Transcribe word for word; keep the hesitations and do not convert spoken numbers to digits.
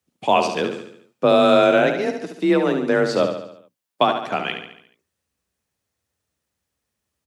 positive, but I get the feeling there's a but coming.